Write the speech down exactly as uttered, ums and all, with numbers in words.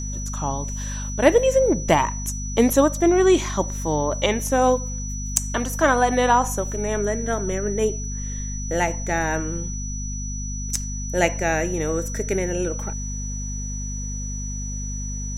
it's called. But I've been using that. And so it's been really helpful. And so I'm just kind of letting it all soak in there. I'm letting it all marinate like, um, like uh, you know, it's cooking in a little crock.